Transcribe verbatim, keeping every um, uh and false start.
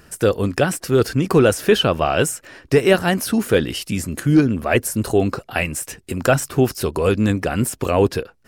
Und Gastwirt Nikolaus Fischer war es, der eher rein zufällig diesen kühlen Weizentrunk einst im Gasthof zur Goldenen Gans braute.